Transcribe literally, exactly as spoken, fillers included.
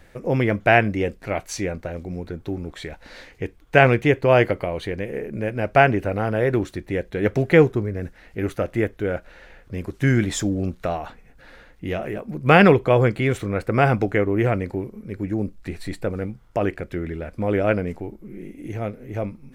omien bändien tratsian tai jonkun muuten tunnuksia. Tämä oli tietty aikakausi ja ne, ne, nämä bändithän aina edusti tiettyä, ja pukeutuminen edustaa tiettyä niin kuin tyylisuuntaa. Ja, ja, mutta mä en ollut kauhean kiinnostunut näistä, mähän pukeuduin ihan niin kuin, niin kuin juntti, siis tämmöinen palikkatyylillä, että mä olin aina niin kuin ihan, ihan